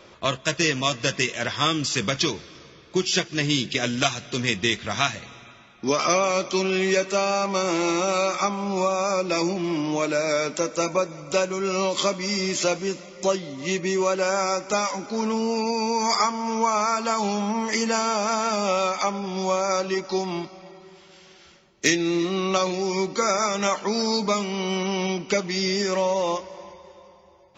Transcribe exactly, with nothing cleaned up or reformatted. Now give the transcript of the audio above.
और कते मौद्दते अरहाम से बचो, कुछ शक नहीं कि अल्लाह तुम्हें देख रहा है। वआतुल यतामा अम्वालहुम वला ततबद्दलुल खबीस बित्तय्यिब वला तअकुलू अम्वालहुम इला अम्वालिकुम इन्नहु कान हूबन कबीरा।